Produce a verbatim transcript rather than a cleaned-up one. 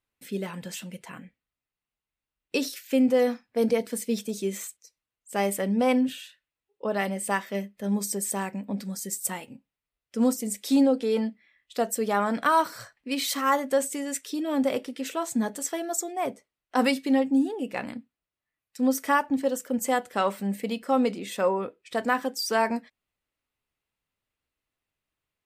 Viele haben das schon getan. Ich finde, wenn dir etwas wichtig ist, sei es ein Mensch oder eine Sache, dann musst du es sagen und du musst es zeigen. Du musst ins Kino gehen, statt zu jammern, ach, wie schade, dass dieses Kino an der Ecke geschlossen hat, das war immer so nett. Aber ich bin halt nie hingegangen. Du musst Karten für das Konzert kaufen, für die Comedy-Show, statt nachher zu sagen,